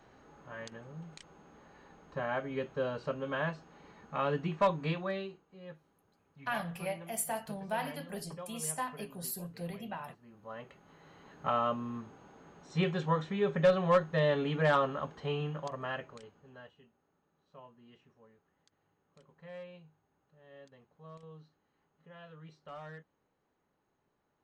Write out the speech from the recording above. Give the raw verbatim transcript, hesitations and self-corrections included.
I know. Tab, you get the subnamask. Uh, the default gateway, if Anche è stato un valido progettista e costruttore di barche. Um, see if this works for you. If it doesn't work, then leave it on obtain automatically, and that should solve the issue for you. Click OK, and then close. You can either restart